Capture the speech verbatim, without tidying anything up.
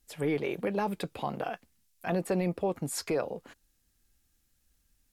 It's really, we love to ponder, and it's an important skill.